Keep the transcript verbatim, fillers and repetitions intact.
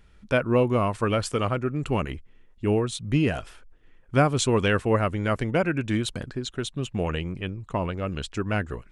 That Rogue off for less than a hundred and twenty. Yours, B F Vavasor, therefore, having nothing better to do, spent his Christmas morning in calling on Mister Magruin.